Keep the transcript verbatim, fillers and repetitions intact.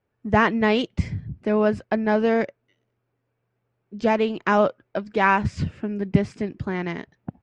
That night, there was another jetting out of gas from the distant planet.